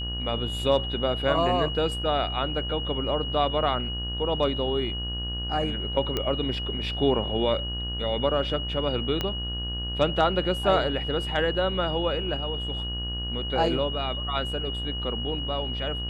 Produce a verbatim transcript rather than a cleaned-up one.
ما بالظبط بقى فاهم، لان اه. انت يا اسطى عندك كوكب الارض ده عباره عن كره بيضاويه. ايوه. كوكب الارض مش مش كوره، هو عباره شب شبه البيضه. فانت عندك يا اسطى ايوه. الاحتباس الحراري ده ما هو الا هواء سخن، مت- اللي ايوه. هو بقى عباره عن ثاني اكسيد الكربون بقى ومش عارف